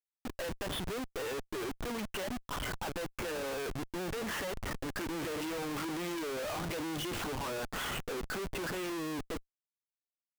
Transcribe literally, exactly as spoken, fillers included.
euh, Touchbase euh, ce week-end avec euh, une belle fête que nous avions voulu euh, organiser pour euh, clôturer